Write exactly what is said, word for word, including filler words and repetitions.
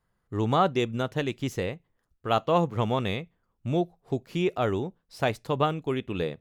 ৰুমা দেৱনাথে লিখিছে, প্ৰাতঃভ্ৰমণে মোক সুখী আৰু স্বাস্থ্যৱান কৰি তোলে।